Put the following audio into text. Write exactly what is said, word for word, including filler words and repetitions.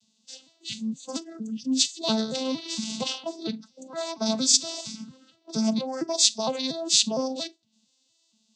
Don't worry about spotting it slowly.